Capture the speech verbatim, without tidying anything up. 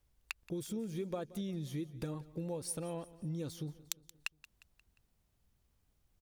Osu nzwe bati nzwe dan kuma osran niasu.